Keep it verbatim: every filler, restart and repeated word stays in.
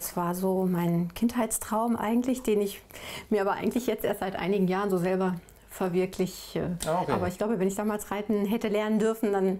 Es war so mein Kindheitstraum eigentlich, den ich mir aber eigentlich jetzt erst seit einigen Jahren so selber verwirkliche. Ah, okay. Aber ich glaube, wenn ich damals reiten hätte lernen dürfen, dann